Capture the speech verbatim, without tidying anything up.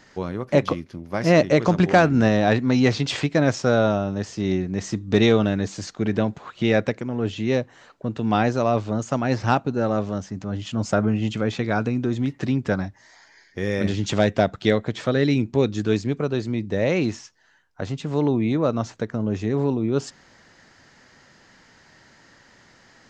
Pô, eu É, co- acredito. Vai é, sair é coisa boa complicado, aí. né? A- E a gente fica nessa, nesse, nesse breu, né? Nessa escuridão, porque a tecnologia, quanto mais ela avança, mais rápido ela avança. Então a gente não sabe onde a gente vai chegar daí em dois mil e trinta, né? Onde a É, gente vai estar. Porque é o que eu te falei ali, pô, de dois mil para dois mil e dez, a gente evoluiu, a nossa tecnologia evoluiu assim,